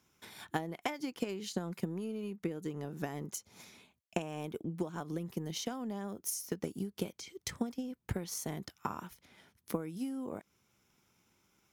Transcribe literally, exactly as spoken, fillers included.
an educational community building event. And we'll have a link in the show notes so that you get twenty percent off for you or